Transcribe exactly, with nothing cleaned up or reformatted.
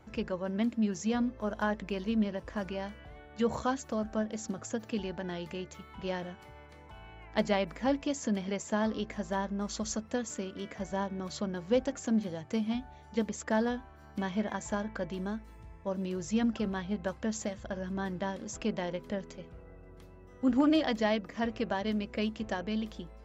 के government museum और art gallery में रखा गया, जो खास तौर पर इस मकसद के लिए बनाई गई थी। ग्यारह अजायब घर के सुनहरे साल एक हज़ार नौ सौ सत्तर से एक हज़ार नौ सौ नब्बे तक समझे जाते हैं, जब स्कॉलर माहिर आसार कदीमा और म्यूजियम के माहिर डॉक्टर सैफ अर रहमान डार इसके डायरेक्टर थे। उन्होंने अजायब घर के बारे में कई किताबें लिखी।